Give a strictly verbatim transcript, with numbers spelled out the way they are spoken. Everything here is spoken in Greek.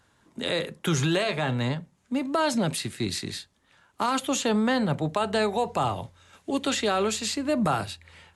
ε, τους λέγανε μην πας να ψηφίσεις, άστο σε μένα που πάντα εγώ πάω, ούτως ή άλλως εσύ δεν πας.